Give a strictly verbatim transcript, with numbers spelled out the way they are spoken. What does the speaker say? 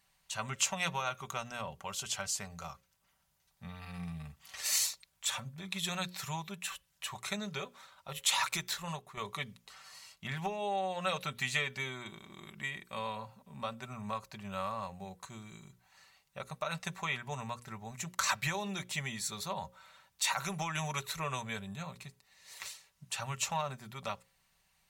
잠을 청해봐야 할 것 같네요. 벌써 잘 생각. 음, 잠들기 전에 들어도 좋, 좋겠는데요? 아주 작게 틀어놓고요. 그 일본의 어떤 디제이들이 어, 만드는 음악들이나 뭐 그 약간 빠른 템포의 일본 음악들을 보면 좀 가벼운 느낌이 있어서 작은 볼륨으로 틀어놓으면은요, 이렇게 잠을 청하는데도 나,